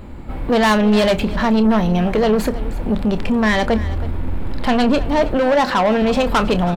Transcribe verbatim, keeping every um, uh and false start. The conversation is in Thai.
เวลามันมีอะไรผิดพลาดนิดหน่อยเงี้ยมันก็จะรู้สึกหงุดหงิดขึ้นมาแล้วก็ทั้งๆที่ถ้ารู้แหละค่ะว่ามันไม่ใช่ความผิดของ